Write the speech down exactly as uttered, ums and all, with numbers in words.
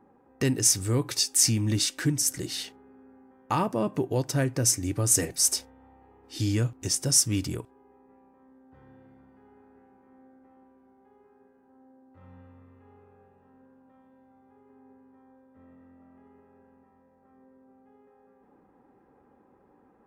denn es wirkt ziemlich künstlich. Aber beurteilt das lieber selbst. Hier ist das Video.